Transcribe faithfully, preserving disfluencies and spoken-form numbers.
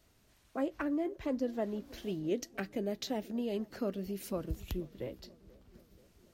Mae angen penderfynu pryd ac yna trefnu ein cwrdd i ffwrdd rhywbryd.